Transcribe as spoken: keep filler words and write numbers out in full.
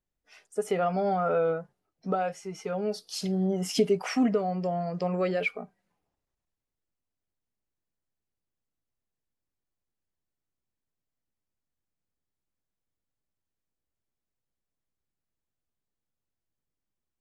Ça, c'est vraiment, euh, bah, c'est, c'est vraiment ce qui, ce qui était cool dans, dans, dans le voyage, quoi.